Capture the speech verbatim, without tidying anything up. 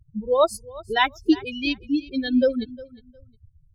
bros laaci ɗi liiɓi ina ndawni